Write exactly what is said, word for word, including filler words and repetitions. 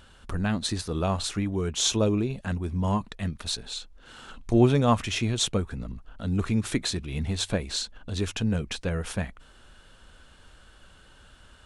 pronounces the last three words slowly and with marked emphasis, pausing after she has spoken them and looking fixedly in his face as if to note their effect.